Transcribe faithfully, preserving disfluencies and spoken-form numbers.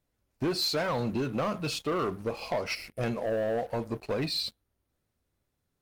This sound did not disturb the hush and awe of the place.